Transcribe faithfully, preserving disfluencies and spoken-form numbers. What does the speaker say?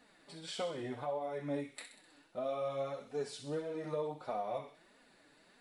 To show you how I make uh, this really low carb